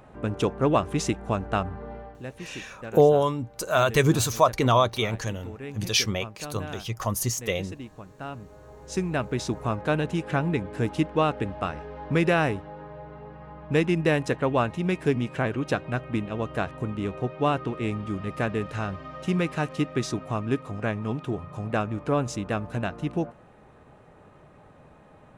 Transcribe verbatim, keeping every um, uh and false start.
บรรจบระหว่างฟิสิกส์ควอนตัมUnd äh, der würde sofort genau erklären können, wie das schmeckt und welche Konsistenz. ซึ่งนำไปสู่ความก้าวหน้าที่ครั้งหนึ่งเคยคิดว่าเป็นไปไม่ได้ในดินแดนจักรวาลที่ไม่เคยมีใครรู้จักนักบินอวกาศคนเดียวพบว่าตัวเองอยู่ในการเดินทางที่ไม่คาดคิดไปสู่ความลึกของแรงโน้มถ่วงของดาวนิวตรอนสีดำขณะที่พวก